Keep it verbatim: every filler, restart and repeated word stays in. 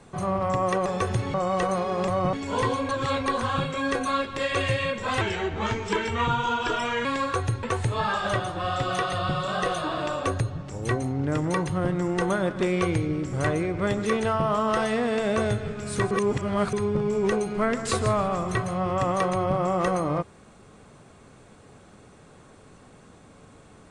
हनुमते भय भंजनाय सुमहु फट स्वाहा।